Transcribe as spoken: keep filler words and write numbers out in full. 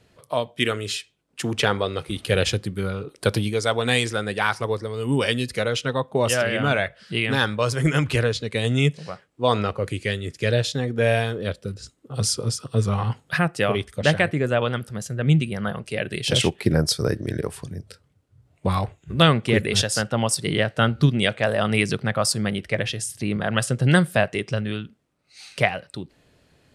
a piramis csúcsán vannak így keresetiből. Tehát, hogy igazából nehéz lenne egy átlagot lemondani, ú, ennyit keresnek, akkor a ja, streamerek? Ja. Nem, bazd meg nem keresnek ennyit. Opa. Vannak, akik ennyit keresnek, de érted, az, az, az a hát ja, ritkaság. De hát igazából nem tudom, szerintem mindig ilyen nagyon kérdéses. Sok kilencvenegy millió forint. Wow. Nagyon kérdéses szerintem az, hogy egyáltalán tudnia kell-e a nézőknek azt, hogy mennyit keres egy streamer, mert szerintem nem feltétlenül kell tudni.